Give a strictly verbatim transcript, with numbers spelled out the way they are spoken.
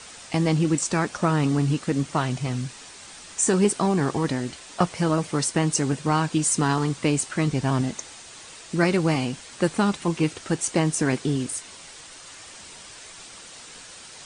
And then he would start crying when he couldn't find him. So his owner ordered a pillow for Spencer with Rocky's smiling face printed on it. Right away, the thoughtful gift put Spencer at ease.